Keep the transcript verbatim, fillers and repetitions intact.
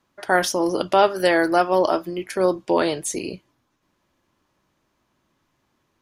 parcels above their level of neutral buoyancy.